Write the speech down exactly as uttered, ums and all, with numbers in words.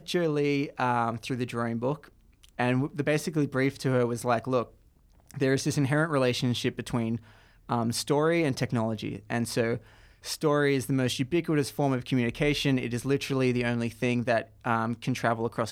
Julie um, through the drawing book, and the basically brief to her was like, look, there's this inherent relationship between um, story and technology. And so story is the most ubiquitous form of communication. It is literally the only thing that um, can travel across